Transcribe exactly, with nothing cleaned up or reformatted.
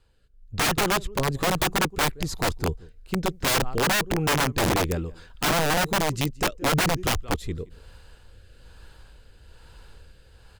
দলটা রোজ পাঁচ ঘন্টা করে প্র্যাকটিস করতো, কিন্তু তারপরেও টুর্নামেন্টে হেরে গেল। আমি মনে করি জিতটা ওদেরই প্রাপ্য ছিল।